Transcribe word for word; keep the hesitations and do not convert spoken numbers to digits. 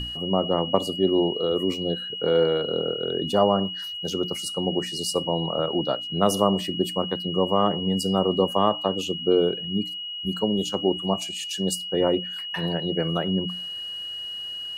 wymaga bardzo wielu różnych działań, żeby to wszystko mogło się ze sobą udać. Nazwa musi być marketingowa i międzynarodowa, tak żeby nikt, nikomu nie trzeba było tłumaczyć, czym jest Pay I, nie wiem, na innym